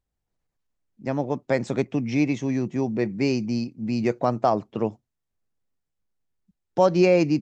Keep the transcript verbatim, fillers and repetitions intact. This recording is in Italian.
Andiamo co- penso che tu giri su YouTube e vedi video e quant'altro. Un po' di edit